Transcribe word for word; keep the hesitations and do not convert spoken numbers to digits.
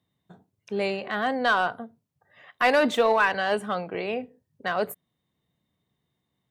Leanna. I know Joanna is hungry. Now it's